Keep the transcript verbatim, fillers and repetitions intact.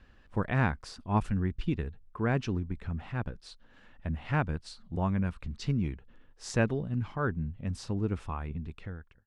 For acts, often repeated, gradually become habits, and habits, long enough continued, settle and harden and solidify into character.